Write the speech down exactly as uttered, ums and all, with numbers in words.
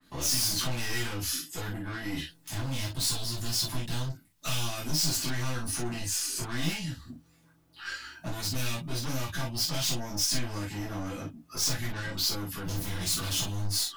Well, season twenty-eight of Third Degree. How many episodes of this have we done? Uh, this is three hundred forty-three. And there's been a, there's been a couple special ones too, like, you know, a, a secondary episode for the very special ones.